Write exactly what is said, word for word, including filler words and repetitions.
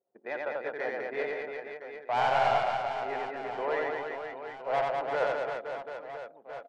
setenta C P M D para esses dois próximos anos.